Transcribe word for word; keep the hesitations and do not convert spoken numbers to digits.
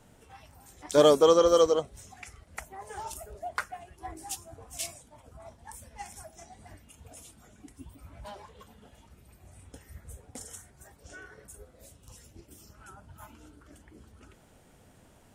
धरो धरो धरो धरो धरो